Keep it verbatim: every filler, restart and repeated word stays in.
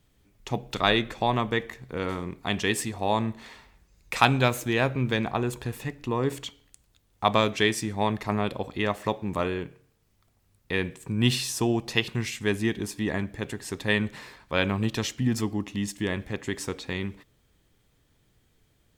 Top drei Cornerback, äh, ein J C Horn, kann das werden, wenn alles perfekt läuft. Aber J C Horn kann halt auch eher floppen, weil er nicht so technisch versiert ist wie ein Patrick Surtain, weil er noch nicht das Spiel so gut liest wie ein Patrick Surtain.